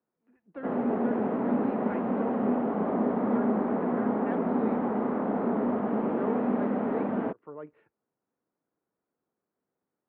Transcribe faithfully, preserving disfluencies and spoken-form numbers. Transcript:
There's, there's really, I don't, there's, there's absolutely no like danger for like.